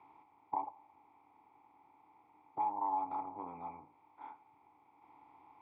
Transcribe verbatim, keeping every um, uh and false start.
あ、ああ、なるほどなるほど。